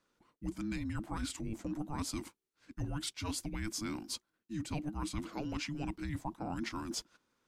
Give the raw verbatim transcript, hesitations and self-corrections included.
With the Name Your Price tool from Progressive, it works just the way it sounds. You tell Progressive how much you want to pay for car insurance,